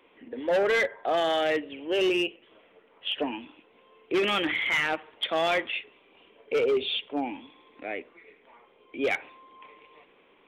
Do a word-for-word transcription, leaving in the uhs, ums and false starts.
The motor uh, is really strong. Even on a half charge, it is strong. Like, yeah.